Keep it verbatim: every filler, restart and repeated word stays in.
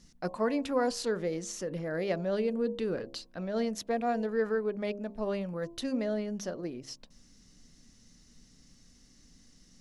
According to our surveys, said Harry, a million would do it. A million spent on the river would make Napoleon worth two millions at least.